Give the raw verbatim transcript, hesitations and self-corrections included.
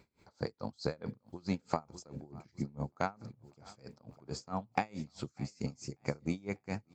afetam o cérebro, os infartos agudos e o miocárdio, que afetam o coração, a insuficiência cardíaca